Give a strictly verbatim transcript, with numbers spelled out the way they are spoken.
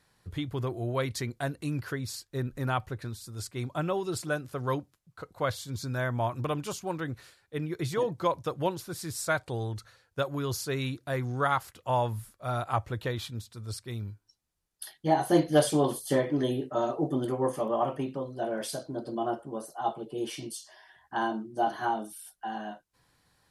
the people that were waiting, an increase in, in applicants to the scheme. I know there's length of rope questions in there, Martin, but I'm just wondering, in, is your gut that once this is settled, that we'll see a raft of uh, applications to the scheme? Yeah, I think this will certainly uh, open the door for a lot of people that are sitting at the minute with applications um, that have uh,